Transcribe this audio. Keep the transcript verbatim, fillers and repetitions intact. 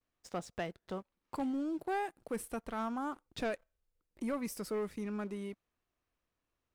questo aspetto. Comunque questa trama, cioè io ho visto solo il film di